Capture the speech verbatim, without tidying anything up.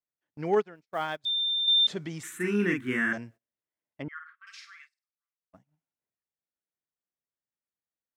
northern tribes to be seen again, and your country is falling.